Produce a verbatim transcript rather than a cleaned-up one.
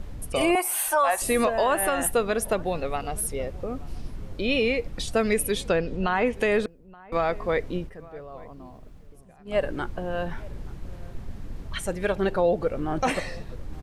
Isuse! Znači ima osamsto vrsta bundeva na svijetu. I šta misliš što je najteža koja je ikad bila ono... Mjerena. Uh, a sad je vjerojatno neka ogromna.